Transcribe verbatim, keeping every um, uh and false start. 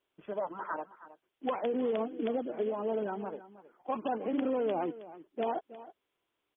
shabaab ma arag wax xiriir laga dhaxeeyo aan la mare qofkan xiriir leeyahay